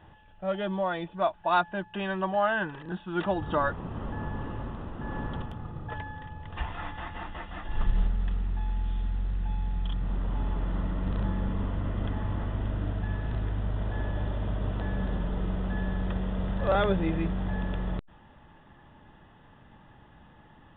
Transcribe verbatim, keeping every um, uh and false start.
Oh, good morning. It's about five fifteen in the morning, and this is a cold start. Well, that was easy.